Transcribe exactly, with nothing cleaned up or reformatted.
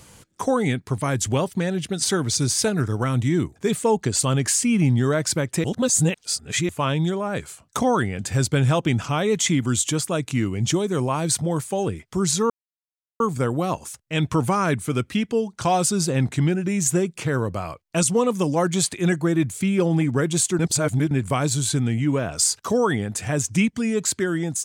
Corient provides wealth management services centered around you. They focus on exceeding your expectations, simplifying your life. Corient has been helping high achievers just like you enjoy their lives more fully, preserve their wealth, and provide for the people, causes, and communities they care about. As one of the largest integrated fee-only registered advisors in the U S, Corient has deeply experienced